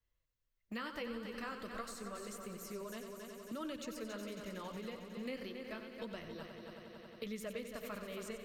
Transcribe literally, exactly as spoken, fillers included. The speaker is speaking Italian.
Nata in un ducato prossimo all'estinzione, non eccezionalmente nobile né ricca o bella, Elisabetta Farnese